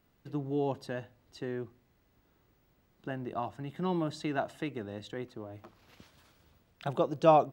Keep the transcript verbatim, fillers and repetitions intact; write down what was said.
the water to blend it off, and you can almost see that figure there straight away. I've got the dark